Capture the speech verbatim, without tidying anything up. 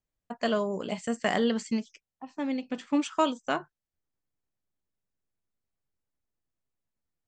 حتى لو الإحساس أقل، بس إنك أحسن من إنك ما تشوفهمش خالص، صح؟